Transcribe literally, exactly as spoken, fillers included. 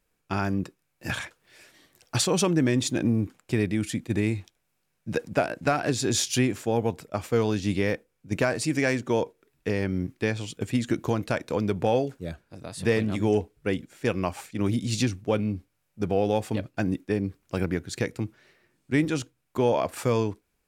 And ugh, I saw somebody mention it in Kerry Street today. Th- that that is as straightforward a foul as you get. The guy, see if the guy's got um, Dessers, if he's got contact on the ball, yeah, that's then you go, right, fair enough. You know, he, he's just won the ball off him, yep. and then Lagerbielke's kicked him. Rangers got a foul